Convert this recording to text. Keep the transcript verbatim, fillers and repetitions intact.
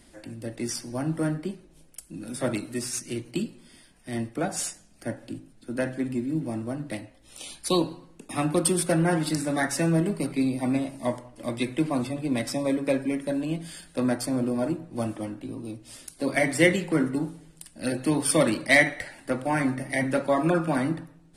that is one twenty, sorry, this eighty and plus thirty, so that will give you one one ten. So हमको choose करना है which is the maximum value, क्योंकि हमें objective function की maximum value calculate करनी है, तो maximum value हमारी one twenty हो गई. तो एट z इक्वल टू, तो sorry at the point, at the corner point